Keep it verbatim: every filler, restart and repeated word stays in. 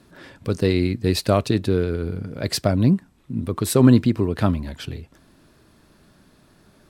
But they, they started uh, expanding because so many people were coming, actually.